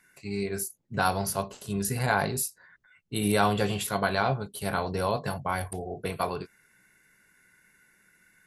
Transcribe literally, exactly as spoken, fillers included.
que eles davam só quinze reais. E aonde a gente trabalhava, que era a Aldeota, é um bairro bem valorizado.